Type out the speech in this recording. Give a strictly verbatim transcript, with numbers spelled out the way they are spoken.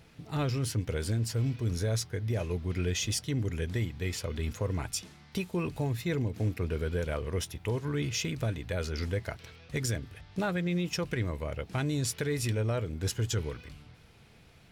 a ajuns în prezent să împânzească dialogurile și schimburile de idei sau de informații. Ticul confirmă punctul de vedere al rostitorului și îi validează judecata. Exemple. N-a venit nicio primăvară, panin străzile la rând, despre ce vorbim?